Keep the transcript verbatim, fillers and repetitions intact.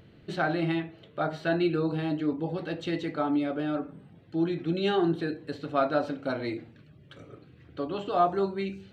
साले हैं, पाकिस्तानी लोग हैं जो बहुत अच्छे अच्छे कामयाब हैं और पूरी दुनिया उनसे इस्तिफ़ादा हासिल कर रही है। तो दोस्तों आप लोग भी